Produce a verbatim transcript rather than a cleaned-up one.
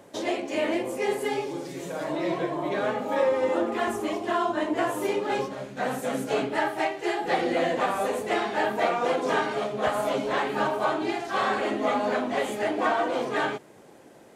Schlägt dir ins Gesicht. Du siehst dein Leben wie ein Film. Und kannst nicht glauben, dass sie bricht. Das ist die perfekte Welle, das ist der perfekte Tag. Lass dich einfach von mir tragen, denn am besten gar nicht nach.